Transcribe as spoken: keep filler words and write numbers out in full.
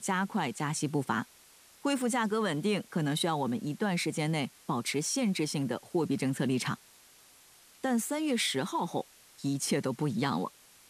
加快加息步伐。恢复价格稳定可能需要我们一段时间内保持限制性的货币政策立场。但三月十号后，一切都不一样了。